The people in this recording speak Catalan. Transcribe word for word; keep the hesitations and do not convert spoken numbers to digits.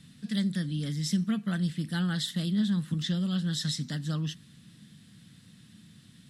trenta dies i sempre planificant les feines en funció de les necessitats de l'hospital.